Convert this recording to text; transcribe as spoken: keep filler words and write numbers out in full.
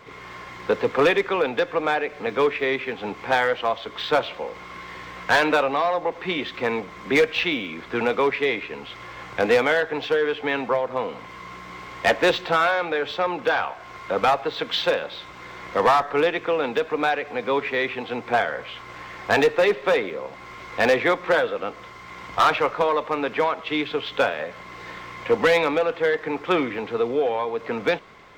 that the political and diplomatic negotiations in Paris are successful, and that an honorable peace can be achieved through negotiations and the American servicemen brought home. At this time, there's some doubt about the success of our political and diplomatic negotiations in Paris. And if they fail, and as your president, I shall call upon the Joint Chiefs of Staff to bring a military conclusion to the war with convincing